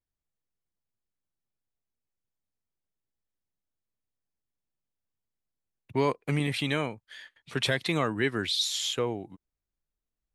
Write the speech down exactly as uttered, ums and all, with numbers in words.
Well, I mean, if you know, protecting our rivers so